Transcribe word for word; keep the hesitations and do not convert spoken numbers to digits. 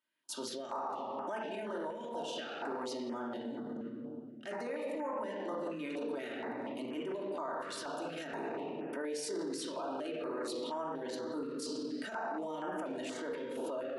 was locked, like nearly all the shop doors in London. I therefore went looking near the ground and into a cart for something heavy. Very soon saw a laborer's ponderous boots, cut one from the shriveled foot,